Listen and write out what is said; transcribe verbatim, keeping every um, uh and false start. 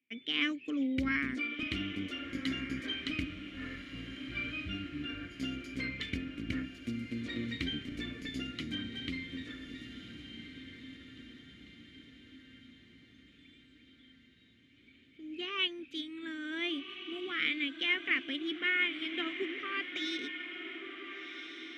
แก้วกลัวแย่จริงเลยเมื่อวานน่ะแก้วกลับไปที่บ้านยังโดนคุณพ่อตี